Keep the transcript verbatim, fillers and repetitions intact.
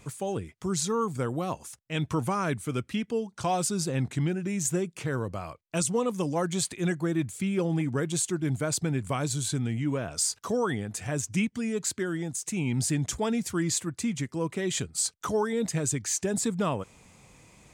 fully, preserve their wealth, and provide for the people, causes, and communities they care about. As one of the largest integrated fee-only registered investment advisors in the U S, Corient has deeply experienced teams in twenty-three strategic locations. Corient has extensive knowledge.